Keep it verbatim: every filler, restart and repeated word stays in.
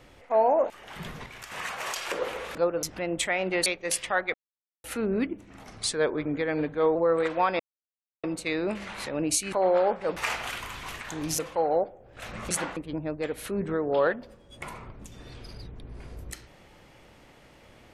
Hole. Goat has been trained to take this target food so that we can get him to go where we want him to. So when he sees a pole, he'll use the pole. He's thinking he'll get a food reward.